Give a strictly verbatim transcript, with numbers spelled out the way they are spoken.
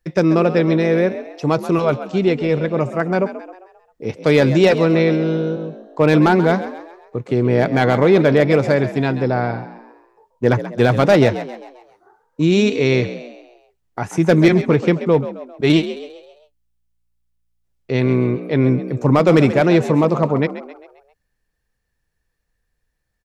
Esta no la terminé de ver. Shumatsu no Valkyria, que es Record of Ragnarok. Estoy al día con el, con el manga, porque me, me agarró y en realidad quiero saber el final de, la, de, las, de las batallas. Y eh, así también, por ejemplo, veí en, en, en formato americano y en formato japonés